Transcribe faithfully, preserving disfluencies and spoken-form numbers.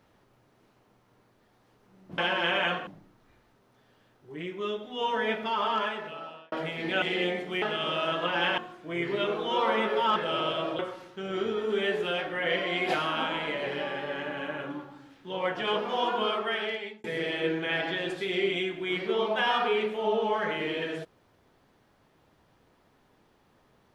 We will glorify the King of Kings with the Lamb. We will glorify the Lord, who is the great I am. Lord Jehovah reigns in majesty. We will bow before his